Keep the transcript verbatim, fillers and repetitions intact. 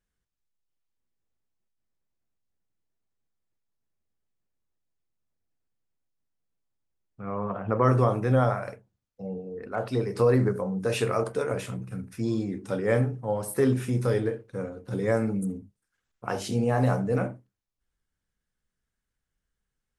اه، احنا برضو عندنا آه، الاكل الايطالي بيبقى منتشر اكتر عشان كان في طليان، هو ستيل في طيل- آه، طليان عايشين يعني عندنا.